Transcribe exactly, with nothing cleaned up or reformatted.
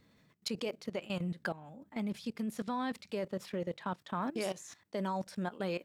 to get to the end goal. And if you can survive together through the tough times, yes. then ultimately